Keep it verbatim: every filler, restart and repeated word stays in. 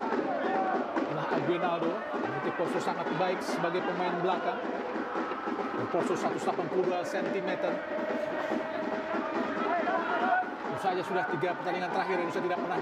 Nah, Aguinaldo memiliki postur sangat baik sebagai pemain belakang. Postur seratus delapan puluh dua sentimeter. Tentu saja sudah tiga pertandingan terakhir Indonesia tidak pernah